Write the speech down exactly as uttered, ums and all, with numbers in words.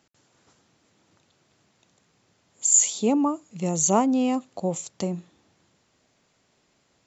схема вязания кофты